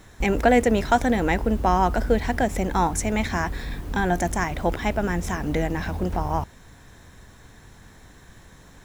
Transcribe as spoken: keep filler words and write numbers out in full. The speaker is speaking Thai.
เอ็มก็เลยจะมีข้อเสนอมาให้คุณปอก็คือถ้าเกิดเซ็นออกใช่ไหมคะเอ่อเราจะจ่ายทบให้ประมาณสามเดือนนะคะคุณปอ